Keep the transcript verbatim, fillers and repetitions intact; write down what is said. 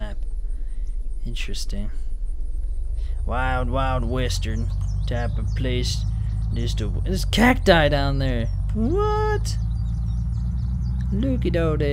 map. Interesting. Wild, wild western type of place. There's, the, there's cacti down there. What? Look at all that.